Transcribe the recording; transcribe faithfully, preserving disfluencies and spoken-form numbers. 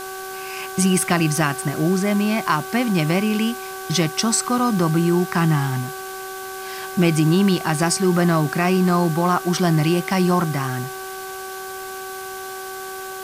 Získali vzácne územie a pevne verili, že čoskoro dobijú Kanán. Medzi nimi a zasľúbenou krajinou bola už len rieka Jordán.